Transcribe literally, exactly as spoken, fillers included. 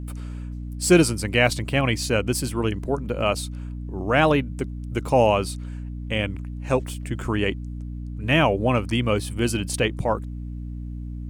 Citizens in Gaston County said this is really important to us, rallied the, the cause, and helped to create now one of the most visited state parks